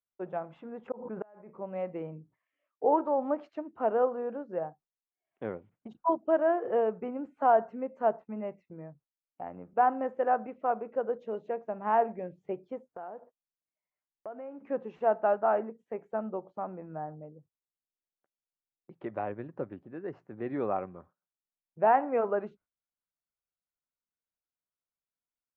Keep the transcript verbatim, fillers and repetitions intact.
Hocam şimdi çok güzel bir konuya değindin. Orada olmak için para alıyoruz ya. Evet. İşte o para e, benim saatimi tatmin etmiyor. Yani ben mesela bir fabrikada çalışacaksam her gün sekiz saat bana en kötü şartlarda aylık seksen doksan bin vermeli. Ki vermeli tabii ki de de işte veriyorlar mı? Vermiyorlar işte.